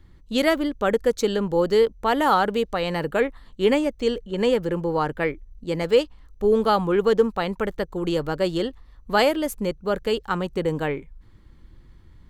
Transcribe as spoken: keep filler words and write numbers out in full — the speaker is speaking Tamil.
இரவில் படுக்கச் செல்லும்போது பல ஆர்.வி. பயனர்கள் இணையத்தில் இணைய விரும்புவார்கள், எனவே பூங்கா முழுவதும் பயன்படுத்தக்கூடிய வகையில் வயர்லெஸ் நெட்வொர்க்கை அமைத்திடுங்கள்.